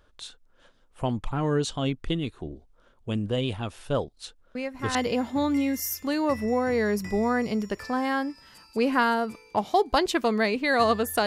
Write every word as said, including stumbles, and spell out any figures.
from power's high pinnacle when they have felt. We have had a whole new slew of warriors born into the clan. We have a whole bunch of them right here all of a sudden.